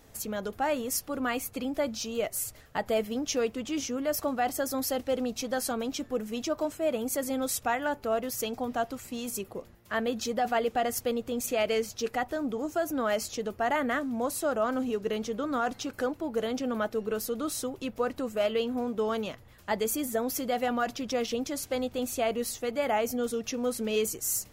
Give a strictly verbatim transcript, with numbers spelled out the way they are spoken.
Cima do país por mais trinta dias. Até vinte e oito de julho, as conversas vão ser permitidas somente por videoconferências e nos parlatórios sem contato físico. A medida vale para as penitenciárias de Catanduvas, no oeste do Paraná, Mossoró, no Rio Grande do Norte, Campo Grande, no Mato Grosso do Sul e Porto Velho, em Rondônia. A decisão se deve à morte de agentes penitenciários federais nos últimos meses.